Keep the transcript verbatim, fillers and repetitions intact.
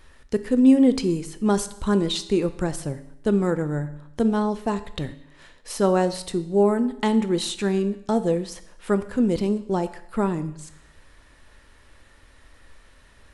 The communities must punish the oppressor, the murderer, the malefactor, so as to warn and restrain others from committing like crimes.